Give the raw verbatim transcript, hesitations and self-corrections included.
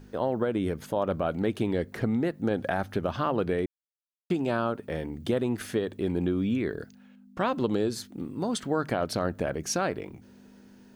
already have thought about making a commitment after the holiday, working out and getting fit in the new year. Problem is, most workouts aren't that exciting.